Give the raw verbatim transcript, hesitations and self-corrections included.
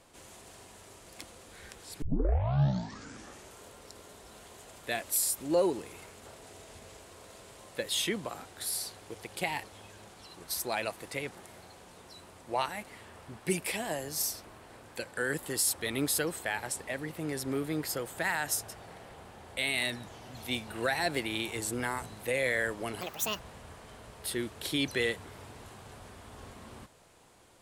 That slowly, that shoebox with the cat would slide off the table. Why? Because the earth is spinning so fast, everything is moving so fast, and the gravity is not there one hundred percent to keep it